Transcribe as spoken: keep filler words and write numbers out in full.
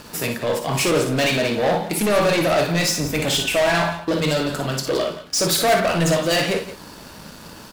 think of. I'm sure there's many, many more. If you know of any that I've missed and think I should try out, let me know in the comments below. Subscribe button is up there. Hit